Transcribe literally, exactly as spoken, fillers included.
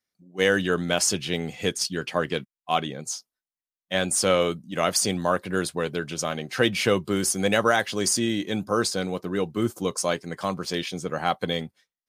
where your messaging hits your target audience. And so, you know, I've seen marketers where they're designing trade show booths and they never actually see in person what the real booth looks like and the conversations that are happening